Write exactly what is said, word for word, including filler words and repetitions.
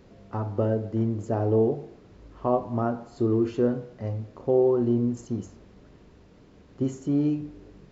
Hartman's Solution and Colimix